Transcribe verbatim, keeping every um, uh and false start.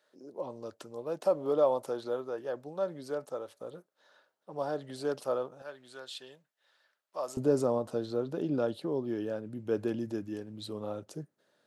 anlattığın olay. Tabii böyle avantajları da, yani bunlar güzel tarafları ama her güzel taraf, her güzel şeyin bazı dezavantajları da illaki oluyor. Yani bir bedeli de diyelim biz ona artık.